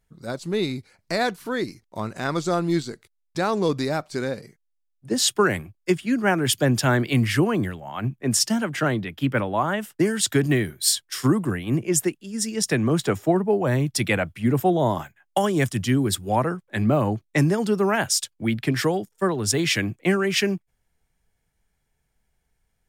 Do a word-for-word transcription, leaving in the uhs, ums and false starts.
that's me, ad-free on Amazon Music. Download the app today. This spring, if you'd rather spend time enjoying your lawn instead of trying to keep it alive, there's good news. TruGreen is the easiest and most affordable way to get a beautiful lawn. All you have to do is water and mow, and they'll do the rest. Weed control, fertilization, aeration.